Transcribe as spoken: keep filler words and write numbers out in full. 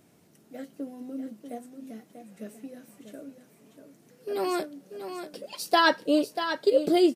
That's the one with Jeffrey, Jeffrey, Jeffrey, Jeffrey. You know what? You know what? Can you stop? Can you stop? Can you please?